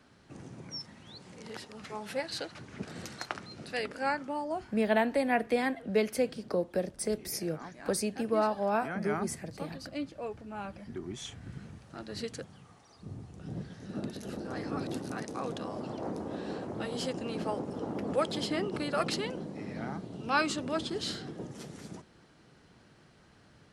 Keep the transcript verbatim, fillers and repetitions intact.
Migranteen artean beltzekiko pertzepzio positiboagoa du gizarteak. Doe eens. Nou, er zit, er zit een vrij hard, vrij oud al. Maar hier zitten in ieder geval botjes in, kun je dat ook zien? Ja. Muizenbotjes.